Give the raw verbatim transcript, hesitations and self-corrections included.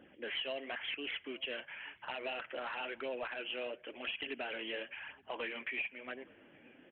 بسیار محسوس بود که هر وقت هرگاه و هر جا مشکلی برای آقایون پیش می اومد